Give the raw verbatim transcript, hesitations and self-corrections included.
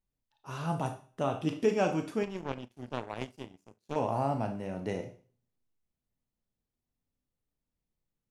아 맞다. 빅뱅하고 이십일이 둘 다 와이지에 있었죠? 아 맞네요. 네.